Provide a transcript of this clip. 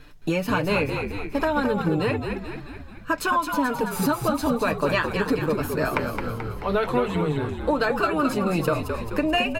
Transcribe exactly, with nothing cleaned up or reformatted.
예산을 해당하는 돈을 하청업체한테 구상권 청구할 거냐 이렇게 물어봤어요. 아, 날카로운 질문이죠. 어, 날카로운 질문이죠. 근데